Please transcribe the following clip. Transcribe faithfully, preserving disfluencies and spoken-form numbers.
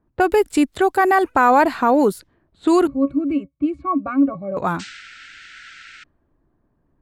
ᱛᱚᱵᱮ ᱪᱤᱛᱨᱚᱠᱟᱱᱟᱞ power house ᱥᱩᱨ ᱦᱩᱫᱽᱦᱩᱫᱤ ᱛᱤᱥᱦᱚᱸ ᱵᱟᱝ ᱨᱚᱦᱚᱲᱚᱜᱼᱟ ᱾